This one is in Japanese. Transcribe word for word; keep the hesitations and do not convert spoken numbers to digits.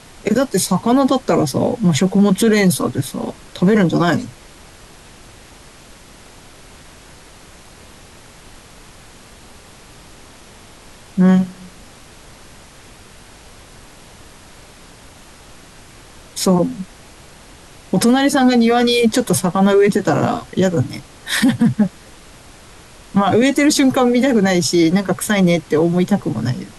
え、だって魚だったらさ、まあ、食物連鎖でさ、食べるんじゃないの？うん。そう。お隣さんが庭にちょっと魚植えてたら嫌だね。まあ植えてる瞬間見たくないし、なんか臭いねって思いたくもないよ。